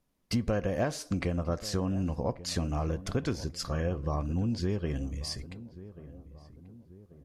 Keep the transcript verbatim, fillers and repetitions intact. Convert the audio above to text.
Die bei der ersten Generation noch optionale dritte Sitzreihe war nun serienmäßig.